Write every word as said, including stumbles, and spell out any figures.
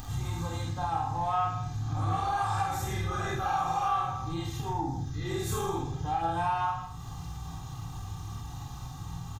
berita hoak, mengatasi berita hoak, isu, isu, sara